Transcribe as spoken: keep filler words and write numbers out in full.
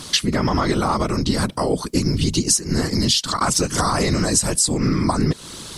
Schwiegermama gelabert und die hat auch irgendwie, die ist in eine, in eine Straße rein und da ist halt so ein Mann mit